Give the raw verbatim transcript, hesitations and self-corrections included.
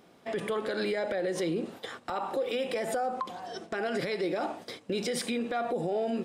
Install कर लिया पहले से ही, आपको एक ऐसा पैनल दिखाई देगा। नीचे स्क्रीन पे आपको होम,